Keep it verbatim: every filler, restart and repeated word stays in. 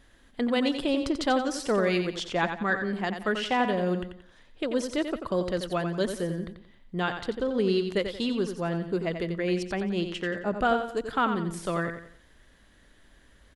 And when he came to tell the story which Jack Martin had foreshadowed, it was difficult as one listened, not to believe that he was one who had been raised by nature above the common sort.